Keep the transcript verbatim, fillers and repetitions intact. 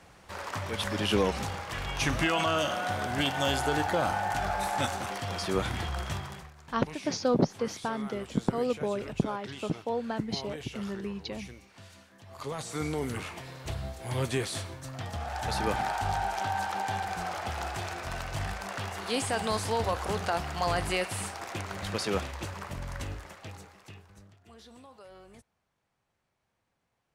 Очень переживал. Чемпиона видно издалека. Спасибо. After the subs disbanded, Polarboy applied for full membership in the Legion. Классный номер. Молодец. Спасибо. Есть одно слово — круто. Молодец. Спасибо.